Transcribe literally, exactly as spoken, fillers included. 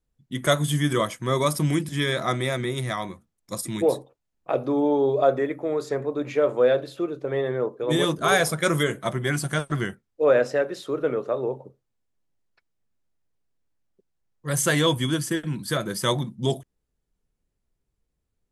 E Cacos de Vidro, eu acho. Mas eu gosto muito de Amém, Amém em Real, meu. Gosto E, muito. pô, a, do, a dele com o sample do Djavan é absurdo também, né, meu? Pelo amor Meu, de ah, é, Deus. só quero ver. A primeira eu só quero ver. Pô, essa é absurda, meu, tá louco. Essa aí ao vivo deve ser, sei lá, deve ser algo louco.